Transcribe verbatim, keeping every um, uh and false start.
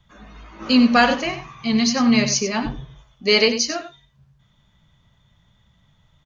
Imparte en esa universidad Derecho.